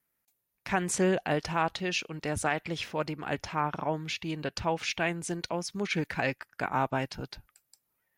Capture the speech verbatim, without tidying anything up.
Kanzel, Altartisch und der seitlich vor dem Altarraum stehende Taufstein sind aus Muschelkalk gearbeitet.